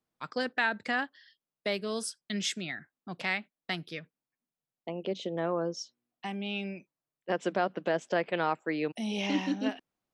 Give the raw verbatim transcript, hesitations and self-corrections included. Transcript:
chocolate babka, bagels, and schmear. Okay? Thank you. And get you Noah's. I mean... That's about the best I can offer you. Yeah. That,